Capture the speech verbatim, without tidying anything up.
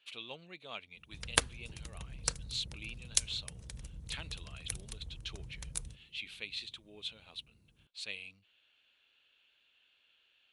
After long regarding it with envy in her eyes and spleen in her soul, tantalized almost to torture, she faces towards her husband, saying,